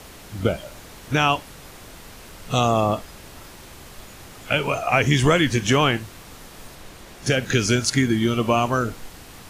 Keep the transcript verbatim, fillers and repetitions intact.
bet. Now, uh, I, I, he's ready to join Ted Kaczynski, the Unabomber,